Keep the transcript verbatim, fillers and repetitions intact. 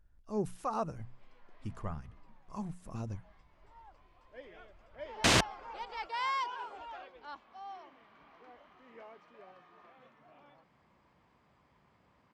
"Oh, Father!" he cried. "Oh, Father!"